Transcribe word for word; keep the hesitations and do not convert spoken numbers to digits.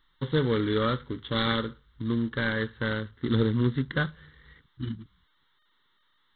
no se volvió a escuchar nunca ese estilo de música. Y